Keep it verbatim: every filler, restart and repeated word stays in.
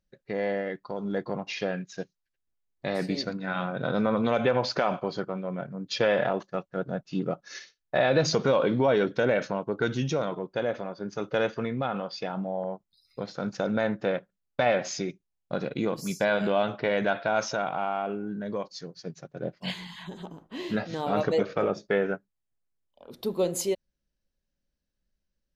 che con le conoscenze. Eh, Sì. bisogna, non, non- non abbiamo scampo, secondo me, non c'è altra alternativa. Eh, adesso però il guaio è il telefono, perché oggigiorno col telefono, senza il telefono in mano, siamo sostanzialmente persi. Cioè, io mi perdo Sì. anche da casa al negozio senza telefono, No, anche per vabbè, fare la spesa. tu consideri